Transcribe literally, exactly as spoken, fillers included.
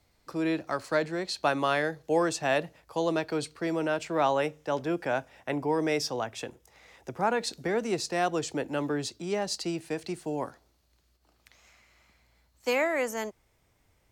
Included are Fredericks by Meyer, Boar's Head, Colomeco's Primo Naturale, Del Duca, and Gourmet Selection. The products bear the establishment numbers E S T fifty-four. There is an